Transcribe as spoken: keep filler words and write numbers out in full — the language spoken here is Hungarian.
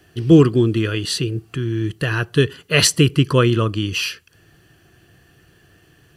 burgundiai szintű, tehát esztétikailag is.